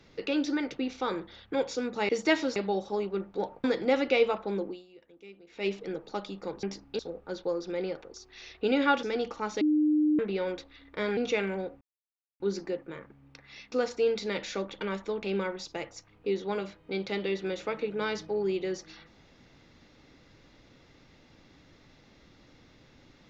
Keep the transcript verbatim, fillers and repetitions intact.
The games are meant to be fun, not some play. His definitely Hollywood block that never gave up on the Wii U and gave me faith in the plucky constant as well as many others. He knew how to many classics and beyond, and in general was a good man. He left the internet shocked, and I thought he my respects. He was one of Nintendo's most recognizable leaders.